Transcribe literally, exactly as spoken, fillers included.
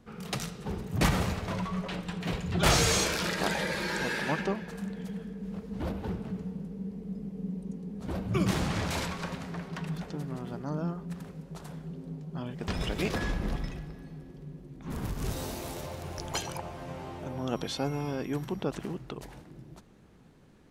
Muerto. Esto no nos da nada. A ver qué tenemos aquí. Armadura pesada y un punto de atributo.